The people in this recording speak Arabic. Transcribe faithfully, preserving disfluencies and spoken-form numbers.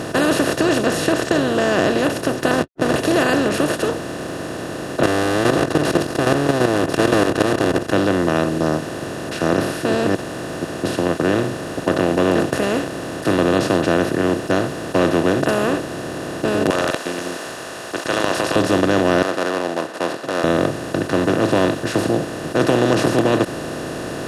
انا ما شفتوش بس شفت اليافط بتاع. طب احكي لي عنه، شفته؟ انا كنت شفت عنه تريلر كده كان بيتكلم عن مش عارف اتنين صغيرين وكانوا بدأوا اوكي في المدرسة ومش عارف ايه وبتاع ولد وبنت اه مم. وبيتكلم عن فترات زمنية معينة تقريبا هم يعني كان بيقطعوا يشوفوا يقطعوا ان هم يشوفوا بعض